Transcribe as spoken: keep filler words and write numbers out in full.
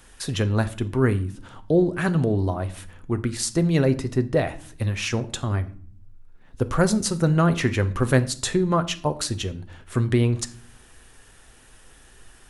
Oxygen left to breathe, all animal life would be stimulated to death in a short time. The presence of the nitrogen prevents too much oxygen from being